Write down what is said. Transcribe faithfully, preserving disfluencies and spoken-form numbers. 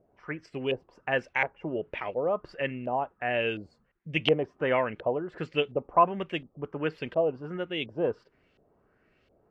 treats the wisps as actual power-ups and not as the gimmicks they are in colors. Because the, the problem with the with the wisps in colors isn't that they exist.